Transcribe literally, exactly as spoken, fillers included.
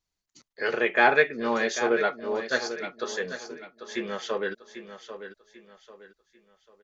El recàrrec no és sobre la quota stricto sensu, sinó sobre